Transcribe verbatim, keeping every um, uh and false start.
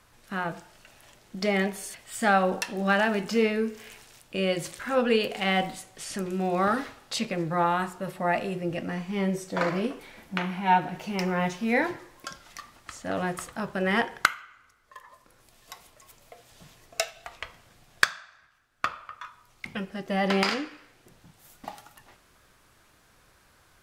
uh, dense. So what I would do is probably add some more chicken broth before I even get my hands dirty. And I have a can right here. So let's open that. And put that in.